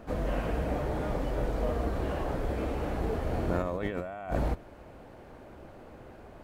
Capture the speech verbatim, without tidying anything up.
Oh, look at that.